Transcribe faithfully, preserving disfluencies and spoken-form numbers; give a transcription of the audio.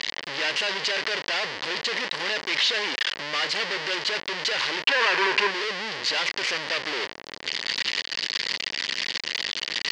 याचा विचार करता भयचकित होण्यापेक्षाही माझ्याबद्दलच्या तुमच्या हलक्या वागणुकीमुळे मी जास्त संतापलो.